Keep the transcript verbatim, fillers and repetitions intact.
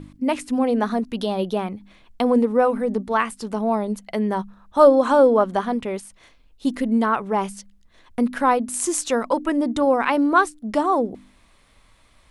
Next morning the hunt began again, and when the roe heard the blast of the horns and the ho-ho of the hunters, he could not rest, and cried, "Sister, open the door, I must go."